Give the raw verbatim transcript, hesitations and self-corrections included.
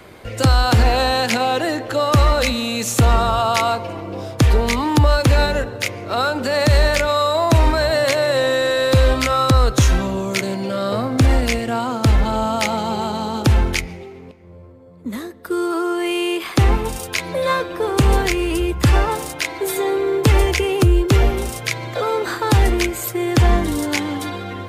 है हर कोई साथ तुम मगर अंधेरों में ना छोड़ना मेरा हाथ। ना कोई है ना कोई था जिंदगी में तुम्हारे सिवा।